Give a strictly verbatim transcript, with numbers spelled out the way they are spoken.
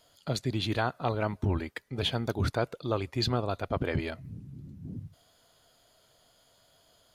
Es dirigirà al gran públic, deixant de costat l'elitisme de l'etapa prèvia.